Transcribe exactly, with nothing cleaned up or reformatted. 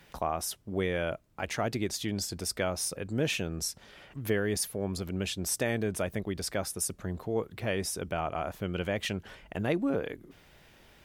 class where I tried to get students to discuss admissions, various forms of admission standards. I think we discussed the Supreme Court case about uh, affirmative action, and they were